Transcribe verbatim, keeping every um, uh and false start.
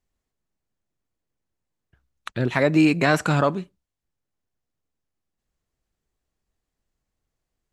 الحاجات دي جهاز كهربي؟